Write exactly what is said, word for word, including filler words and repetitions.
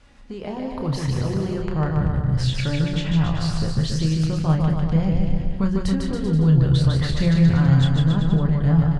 The attic was the only apartment in this strange house that received the light of day, where the two little windows like staring eyes were not boarded up.